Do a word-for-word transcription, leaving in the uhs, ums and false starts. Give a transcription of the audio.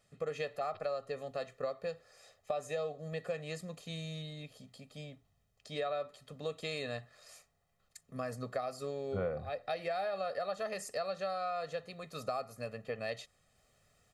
projetar, para ela ter vontade própria, fazer algum mecanismo que, que, que, que, que, ela, que tu bloqueie, né? Mas no caso, é. a, a I A, ela, ela, já, ela já, já tem muitos dados, né, da internet.